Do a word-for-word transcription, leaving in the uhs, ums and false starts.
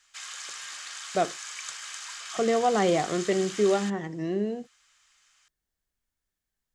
แบบ เขาเรียกว่าไรอะ มันเป็นฟีลอาหาร